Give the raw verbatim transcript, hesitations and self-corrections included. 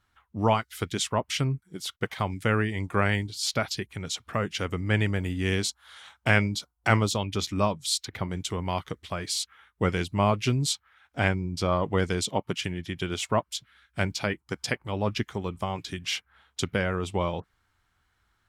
ripe for disruption. It's become very ingrained, static in its approach over many, many years. And Amazon just loves to come into a marketplace where there's margins and uh, where there's opportunity to disrupt and take the technological advantage to bear as well.